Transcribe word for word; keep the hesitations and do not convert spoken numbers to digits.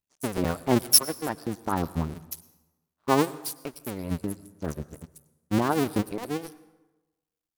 studio, and art collection style points. Home Experiences Services. Now you can introduce